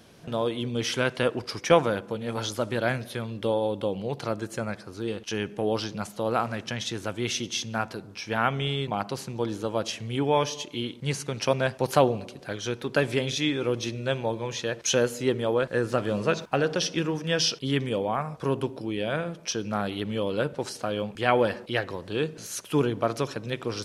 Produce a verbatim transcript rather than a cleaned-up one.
No i myślę te uczuciowe, ponieważ zabierając ją do domu, tradycja nakazuje, czy położyć na stole, a najczęściej zawiesić nad drzwiami. Ma to symbolizować miłość i nieskończone pocałunki. Także tutaj więzi rodzinne mogą się przez jemiołę zawiązać, ale też i również jemioła produkuje, czy na jemiole powstają białe jagody, z których bardzo chętnie korzystają